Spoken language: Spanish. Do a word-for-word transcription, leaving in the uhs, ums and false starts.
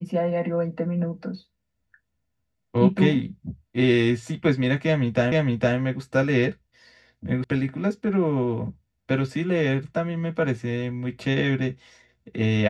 hice a diario veinte minutos. ¿Y Ok, tú? eh, sí, pues mira que a mí también, a mí también me gusta leer, me gustan películas, pero, pero sí leer también me parece muy chévere.